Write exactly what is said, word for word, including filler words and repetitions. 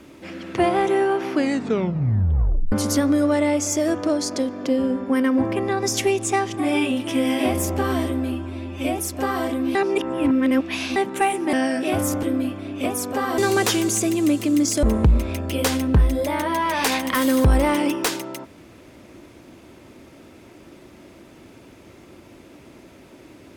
Better off with them. Won't you tell me what I'm supposed to do when I'm walking on the streets half naked? It's part of me, it's part of me. I'm the when I live right now. It's part of me, it's part of me. All my dreams and you're making me so. Get out of my life. I know what I.